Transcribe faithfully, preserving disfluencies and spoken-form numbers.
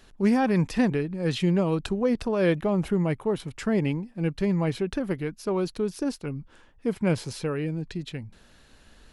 We had intended, as you know, to wait till I had gone through my course of training and obtained my certificate so as to assist him, if necessary, in the teaching.